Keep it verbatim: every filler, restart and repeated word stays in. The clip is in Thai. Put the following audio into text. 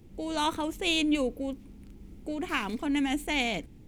กูรอเขาซีนอยู่กูกูถามคนในเมสเสจ